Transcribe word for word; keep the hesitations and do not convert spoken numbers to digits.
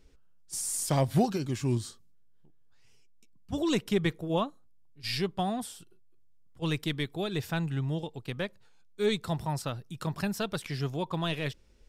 ça vaut quelque chose. Pour les Québécois, je pense, pour les Québécois, les fans de l'humour au Québec, eux, ils comprennent ça. Ils comprennent ça parce que je vois comment ils réagissent.